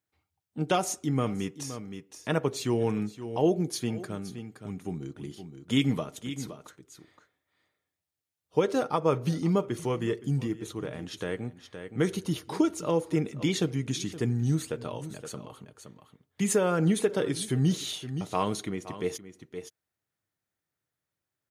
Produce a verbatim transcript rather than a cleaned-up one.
Und das immer mit, immer mit einer Portion, Portion Augenzwinkern, Augenzwinkern und womöglich, womöglich Gegenwartsbezug. Gegenwartsbezug. Heute aber, wie immer, bevor wir in die Episode einsteigen, möchte ich dich kurz auf den Déjà-vu-Geschichte-Newsletter aufmerksam machen. Dieser Newsletter ist für mich erfahrungsgemäß die beste.